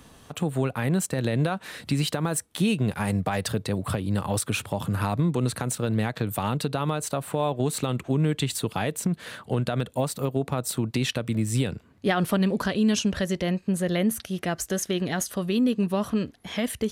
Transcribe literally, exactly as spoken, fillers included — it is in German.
wohl eines der Länder, die sich damals gegen einen Beitritt der Ukraine ausgesprochen haben. Bundeskanzlerin Merkel warnte damals davor, Russland unnötig zu reizen und damit Osteuropa zu destabilisieren. Ja, und von dem ukrainischen Präsidenten Selenskyj gab es deswegen erst vor wenigen Wochen heftig